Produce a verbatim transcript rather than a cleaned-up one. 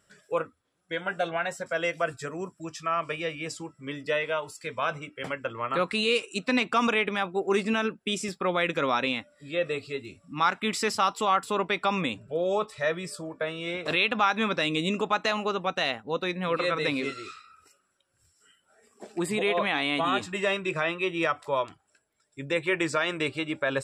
और पेमेंट डलवाने से पहले एक बार जरूर पूछना भैया ये सूट मिल जाएगा, उसके बाद ही पेमेंट डलवाना, क्योंकि ये इतने कम रेट में आपको ओरिजिनल पीसेस प्रोवाइड करवा रहे हैं। ये देखिए जी, मार्केट से सात सौ आठ सौ रुपए कम में बहुत हैवी सूट है ये। रेट बाद में बताएंगे, जिनको पता है उनको तो पता है, वो तो इतने ऑर्डर कर देंगे जी। उसी रेट में आए हैं। पांच डिजाइन दिखाएंगे जी आपको हम। देखिए डिजाइन देखिए जी, पहले